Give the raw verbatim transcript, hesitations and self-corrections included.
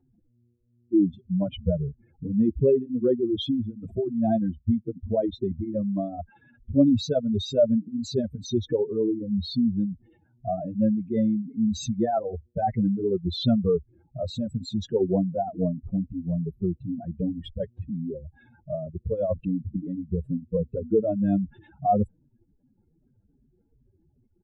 is much better. When they played in the regular season, the 49ers beat them twice. They beat them uh, twenty-seven to seven in San Francisco early in the season, uh, and then the game in Seattle back in the middle of December. Uh, San Francisco won that one twenty-one to thirteen. I don't expect the uh, uh, the playoff game to be any different, but uh, good on them. Uh, the